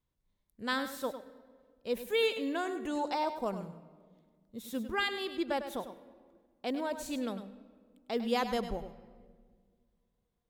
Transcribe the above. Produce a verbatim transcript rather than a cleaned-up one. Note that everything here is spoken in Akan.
Nanso, efiri nnondu ekɔ no, nsubrane bi beto. Enu achi no, awia bebo.